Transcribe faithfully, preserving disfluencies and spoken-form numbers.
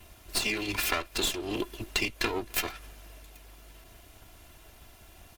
Beziehung Vater-Sohn und Täter-Opfer.